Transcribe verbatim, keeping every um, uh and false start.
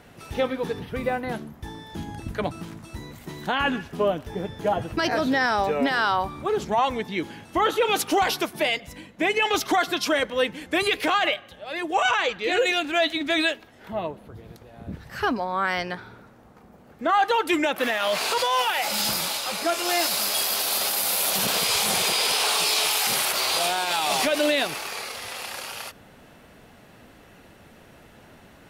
Can we go get the tree down there? Come on. Ah, this is fun. Good God. Michael, no, dumb. no. What is wrong with you? First you almost crushed the fence, then you almost crushed the trampoline, then you cut it. I mean, why, dude? Get a needle and thread, you can fix it. Oh, forget it, Dad. Come on. No, don't do nothing else. Come on! I'm cutting the limb. Wow. I'm cutting the limb.